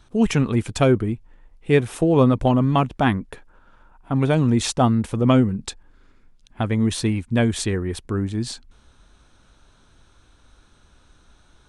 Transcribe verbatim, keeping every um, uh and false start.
Fortunately for Toby, he had fallen upon a mud bank and was only stunned for the moment, having received no serious bruises.